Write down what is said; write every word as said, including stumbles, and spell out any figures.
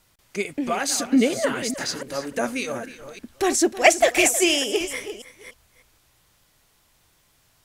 ¿Qué pasa, nena? ¿Estás en tu habitación? ¡Por supuesto que sí!